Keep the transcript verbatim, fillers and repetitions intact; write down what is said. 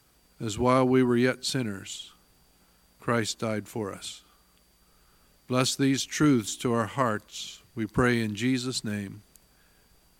as while we were yet sinners, Christ died for us. Bless these truths to our hearts, we pray in Jesus' name.